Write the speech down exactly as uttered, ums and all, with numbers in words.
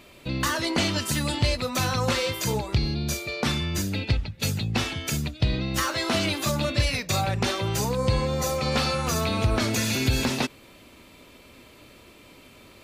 I've been able to enable my way forward. I've been waiting for my baby, but no more.